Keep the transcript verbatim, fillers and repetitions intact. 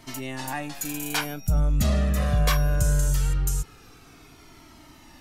Getting hyphy and Pomona.